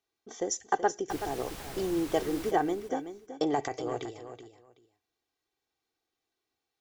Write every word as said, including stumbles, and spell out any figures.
ha participado ininterrumpidamente en la categoría.